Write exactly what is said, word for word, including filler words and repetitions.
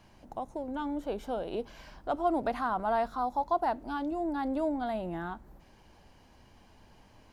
ก็คือนั่งเฉยๆแล้วพอหนูไปถามอะไรเขาเขาก็แบบงานยุ่งงานยุ่งอะไรอย่างเงี้ย